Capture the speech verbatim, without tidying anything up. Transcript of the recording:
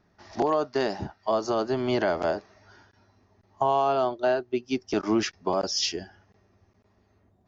برو ده آزاده میرود. حال آنقدر بگید که روش باز شه.